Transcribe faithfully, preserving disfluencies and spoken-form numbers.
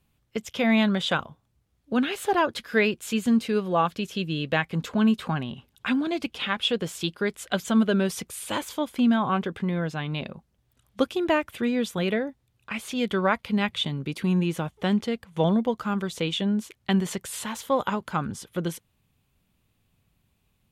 It's Carrie-Anne Michelle. When I set out to create Season two of Lofty T V back in twenty twenty, I wanted to capture the secrets of some of the most successful female entrepreneurs I knew. Looking back three years later, I see a direct connection between these authentic, vulnerable conversations and the successful outcomes for this